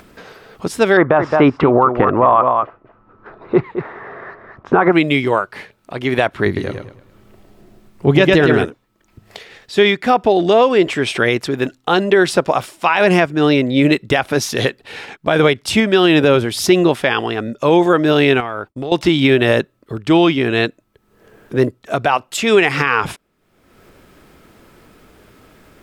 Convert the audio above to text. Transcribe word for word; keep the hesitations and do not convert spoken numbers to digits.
What's the very best, very best state to work, to work in? in? Well, it's not going to be New York. I'll give you that preview. We'll, we'll get, get there in a minute. So you couple low interest rates with an undersupply, a five and a half million unit deficit. By the way, two million of those are single family. Over a million are multi-unit or dual unit. And then about two and a half